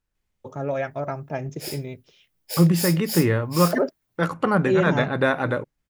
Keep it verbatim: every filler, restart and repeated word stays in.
kalau yang orang Prancis ini. Oh bisa gitu ya. Bahkan Terus aku pernah dengar iya. ada ada ada